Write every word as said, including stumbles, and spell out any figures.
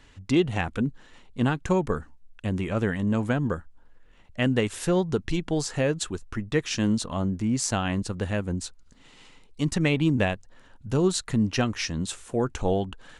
did happen in October and the other in November. And they filled the people's heads with predictions on these signs of the heavens, intimating that those conjunctions foretold